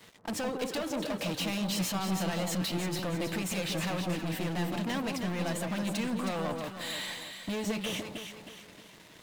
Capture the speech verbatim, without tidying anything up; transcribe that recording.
And so it doesn't, okay, change the songs that I listened to years ago and the appreciation of how it made me feel now, but it now makes me realise that when you do grow up, music